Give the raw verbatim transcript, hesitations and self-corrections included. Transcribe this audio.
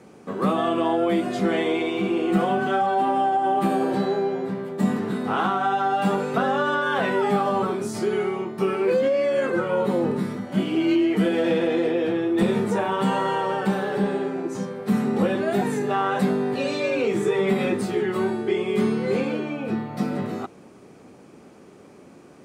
A runaway train, oh no, I'm my own superhero, even in times when it's not easy to be me.